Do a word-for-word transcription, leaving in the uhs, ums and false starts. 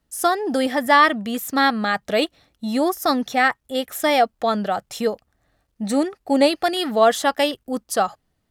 सन् दुई हजार बिसमा मात्रै यो सङ्ख्या एक सय पन्ध्र थियो, जुन कुनै पनि वर्षकै उच्च।